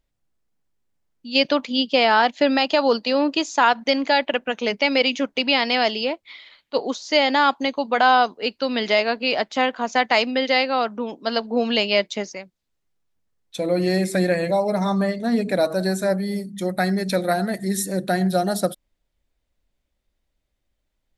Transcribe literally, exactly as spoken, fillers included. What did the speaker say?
ये तो ठीक है यार। फिर मैं क्या बोलती हूँ कि सात दिन का ट्रिप रख लेते हैं, मेरी छुट्टी भी आने वाली है। तो उससे है ना अपने को बड़ा एक तो मिल जाएगा कि अच्छा खासा टाइम मिल जाएगा और ढूंढ मतलब घूम लेंगे अच्छे से। चलो ये सही रहेगा। और हाँ, मैं ना ये कह रहा था, जैसे अभी जो टाइम ये चल रहा है ना, इस टाइम जाना सबसे